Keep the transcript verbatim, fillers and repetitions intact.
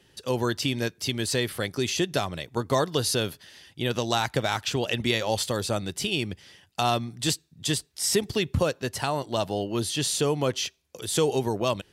over a team that Team U S A, frankly, should dominate, regardless of, you know, the lack of actual N B A All-Stars on the team. Um, just, just simply put, the talent level was just so much, so overwhelming.